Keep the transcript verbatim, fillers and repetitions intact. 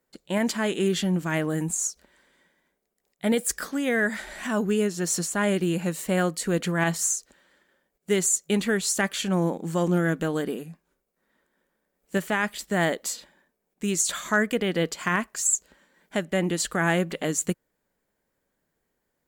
anti-Asian violence. And it's clear how we as a society have failed to address this intersectional vulnerability. The fact that these targeted attacks have been described as the